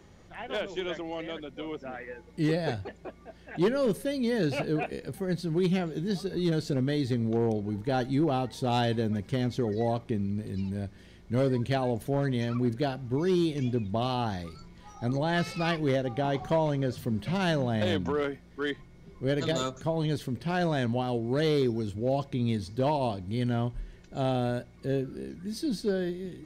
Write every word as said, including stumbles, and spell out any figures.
I don't yeah, know she doesn't want nothing to do with it. Yeah. You know, the thing is, for instance, we have this, you know, it's an amazing world. We've got you outside and the Cancer Walk in, in uh, Northern California, and we've got Bree in Dubai. And last night we had a guy calling us from Thailand. Hey, Bree. Bree. We had a Hello. guy calling us from Thailand while Ray was walking his dog, you know. Uh, uh, this is, uh,